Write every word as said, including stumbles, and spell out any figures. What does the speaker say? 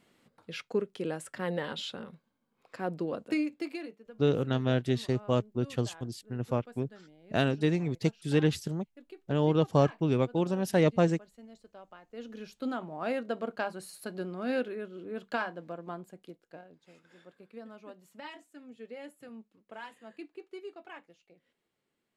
Iš kur kilęs, ką neša, ką duoda. Önem vereceği şey farklı, çalışma disiplini farklı. Yani dediğin gibi tek düzeleştirmek hani orada farklı oluyor. Bak orada mesela yapay zeka. Aš grįžtu namo ir dabar ką susisodinu ir, ir, ir ką dabar man sakyt, ką čia dabar kiekvieną žodį sversim, žiūrėsim, prasmę, kaip, kaip tai vyko praktiškai.